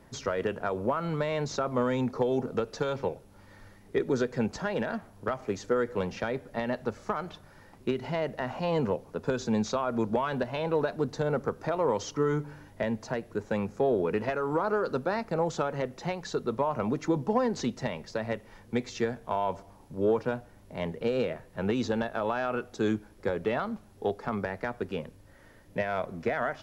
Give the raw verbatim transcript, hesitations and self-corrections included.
demonstrated a one-man submarine called the Turtle. It was a container, roughly spherical in shape, and at the front it had a handle. The person inside would wind the handle, that would turn a propeller or screw and take the thing forward. It had a rudder at the back, and also it had tanks at the bottom, which were buoyancy tanks. They had mixture of water and air, and these allowed it to go down or come back up again. Now, Garrett